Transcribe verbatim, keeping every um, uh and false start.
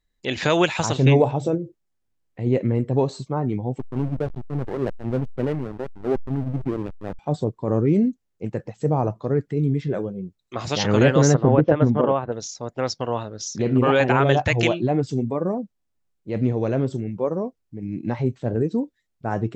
الفاول حصل عشان هو فين؟ حصل. هي ما انت بص اسمعني، ما هو في القانون بقى، انا بقول لك كان ده الكلام يا باشا، هو القانون الجديد بيقول لك لو حصل قرارين انت بتحسبها على القرار التاني مش الاولاني. ما حصلش يعني قرارين وليكن انا اصلا، هو شدتك من اتلمس مره بره. واحده بس، هو اتلمس مره واحده بس، يا ابني لا، الولد ولا عمل لا، هو تاكل. لمسه من بره. يا ابني هو لمسه من بره من ناحيه فخدته. بعد